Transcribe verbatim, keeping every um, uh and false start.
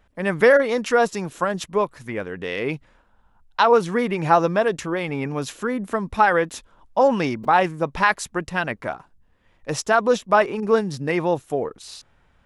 In a very interesting French book the other day, I was reading how the Mediterranean was freed from pirates only by the Pax Britannica, established by England's naval force.